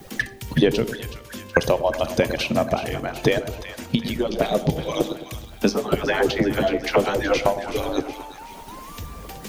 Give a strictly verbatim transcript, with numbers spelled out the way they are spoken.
ugye csak most vannak teljesen a pálya mentén. Így igazából ez az elcsészített családias hangulat.